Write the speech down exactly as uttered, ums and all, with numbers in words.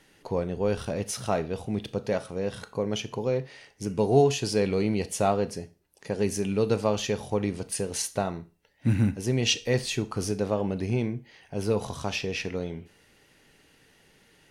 אני רואה איך העץ חי ואיך הוא מתפתח ואיך כל מה שקורה, זה ברור שזה אלוהים יצר את זה. כי הרי זה לא דבר שיכול להיווצר סתם. אז אם יש עץ שהוא כזה דבר מדהים, אז זו הוכחה שיש אלוהים.